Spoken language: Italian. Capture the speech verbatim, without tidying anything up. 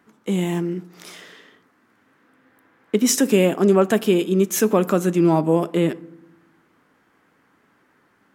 E, e visto che ogni volta che inizio qualcosa di nuovo e